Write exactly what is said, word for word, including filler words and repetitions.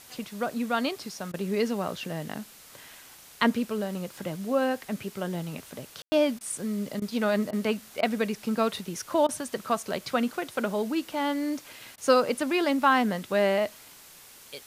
to, to ru- you run into somebody who is a Welsh learner, and people learning it for their work, and people are learning it for their kids, and, and you know, and, and they everybody can go to these courses that cost like twenty quid for the whole weekend. So it's a real environment where it,